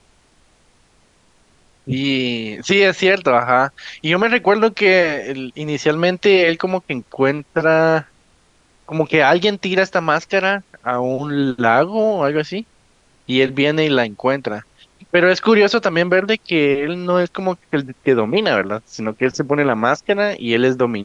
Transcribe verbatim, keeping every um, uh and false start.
Y sí, es cierto, ajá. Y yo me recuerdo que el- inicialmente él como que encuentra, como que alguien tira esta máscara a un lago o algo así, y él viene y la encuentra. Pero es curioso también ver de que él no es como que el que domina, ¿verdad? Sino que él se pone la máscara y él es dominado.